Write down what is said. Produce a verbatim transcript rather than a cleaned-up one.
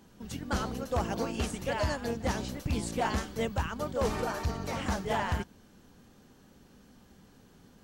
움직일 마음은 이걸 또 하고 있으니까 떠나는 당신의 비수가 내 맘을 또 불안하게 한다.